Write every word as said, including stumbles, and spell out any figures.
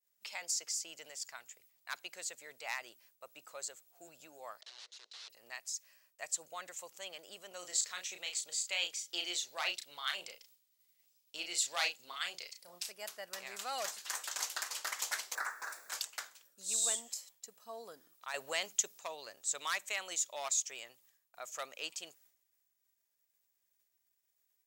can succeed in this country, not because of your daddy, but because of who you are. And that's, that's a wonderful thing. And even though this country makes mistakes, it is right-minded. It is right-minded. Don't forget that when yeah. we vote. You went to Poland. I went to Poland. So my family's Austrian uh, from eighteen